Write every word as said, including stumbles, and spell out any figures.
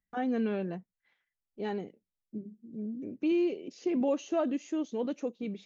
Aynen öyle. Yani bir şey boşluğa düşüyorsun. O da çok iyi bir